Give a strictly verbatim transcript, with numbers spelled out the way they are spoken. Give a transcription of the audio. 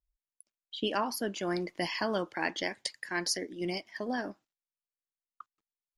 She also joined the Hello Project concert unit Hello!